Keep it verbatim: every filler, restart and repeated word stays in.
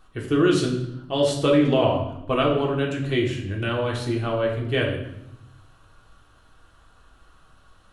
If there isn't, I'll study law, but I want an education, and now I see how I can get it.